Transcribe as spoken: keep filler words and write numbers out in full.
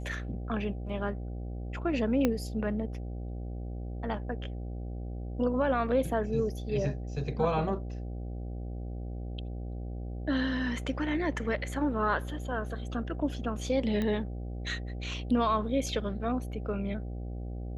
en général. Je crois que j'ai jamais eu aussi une bonne note à la fac. Donc voilà, en vrai, ça joue aussi. Et euh, c'est- C'était quoi la note? Euh, c'était quoi la note? Ouais, ça, on va... ça, ça, ça reste un peu confidentiel. euh. Non, en vrai, sur vingt, c'était combien?